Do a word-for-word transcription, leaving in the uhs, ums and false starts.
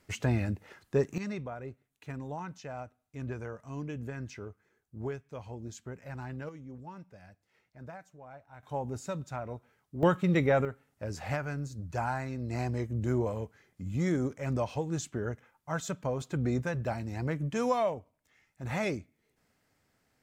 understand that anybody can launch out into their own adventure with the Holy Spirit, and I know you want that, and that's why I call the subtitle, Working Together as Heaven's Dynamic Duo. You and the Holy Spirit are supposed to be the dynamic duo. And hey,